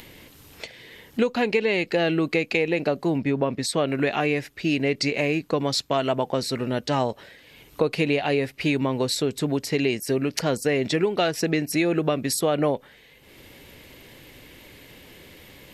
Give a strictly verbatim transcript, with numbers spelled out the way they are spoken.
Lukhangeleka lukekele ngakumbi ubambiswano lwe-I F P ne-D A komasipala bakwaZulu-Natal. Kokheli ye-I F P uMangosuthu Buthelezi uluchaze nje lungasebenziyo lubambiswano